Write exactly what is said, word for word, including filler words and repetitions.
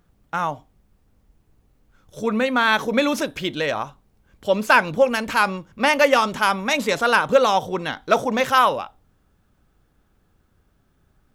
อ้าวคุณไม่มาคุณไม่รู้สึกผิดเลยเหรอผมสั่งพวกนั้นทำแม่งก็ยอมทำแม่งเสียสละเพื่อรอคุณน่ะแล้วคุณไม่เข้าอ่ะ